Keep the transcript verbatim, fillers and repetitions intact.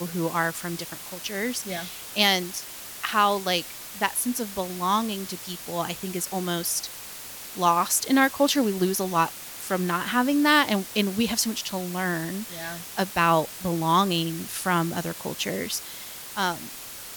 who are from different cultures. Yeah. And how, like, that sense of belonging to people, I think, is almost lost in our culture. We lose a lot from not having that. And, and we have so much to learn yeah. about belonging from other cultures. Um,